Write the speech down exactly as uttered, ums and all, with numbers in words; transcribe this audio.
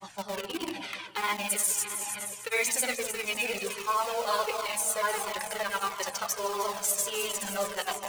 and it's very specifically you follow up inside of the top of the seeds and all that.